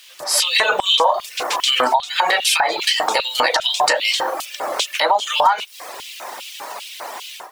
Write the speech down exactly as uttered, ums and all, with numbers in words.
সোহেল বলল one hundred five এবং এটা অক্টালে, এবং রোহান